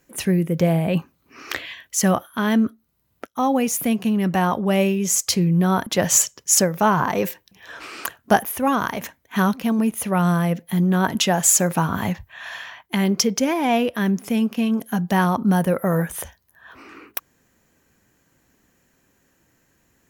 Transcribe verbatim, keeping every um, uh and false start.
through the day. So I'm always thinking about ways to not just survive, but thrive. How can we thrive and not just survive? And today I'm thinking about Mother Earth.